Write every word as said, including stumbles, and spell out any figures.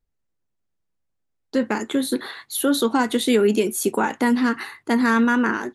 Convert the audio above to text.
对吧？就是说实话，就是有一点奇怪，但他但他妈妈